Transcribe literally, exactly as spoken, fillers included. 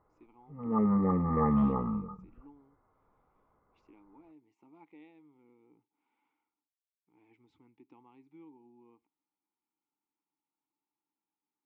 C'est vraiment c'est long. J'étais là, ouais, mais ça va quand même. Euh... Ouais, je me souviens de Peter Marisburg où... Euh...